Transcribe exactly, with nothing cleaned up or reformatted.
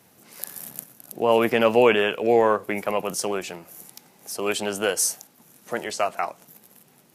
Well, we can avoid it, or we can come up with a solution. The solution is this: print your stuff out.